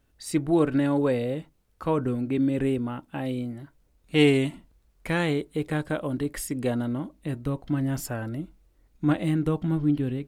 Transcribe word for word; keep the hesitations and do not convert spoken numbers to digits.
Sibuor ne oweye ka odong' gi mirima ahinya. Ee, kae e kaka ondik siganano e dhok manyasani, ma en dhok mawinjore